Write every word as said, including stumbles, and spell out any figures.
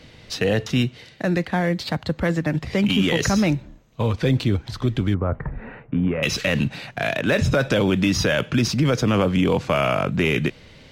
thirty. And the Courage Chapter President. Thank you yes. for coming. Oh, thank you. It's good to be back. Yes, and uh, let's start uh, with this. Uh, please give us an overview of uh, the... the